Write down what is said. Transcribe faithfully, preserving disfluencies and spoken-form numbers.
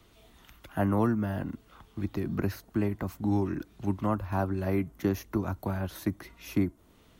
An old man with a breastplate of gold would not have lied just to acquire six sheep.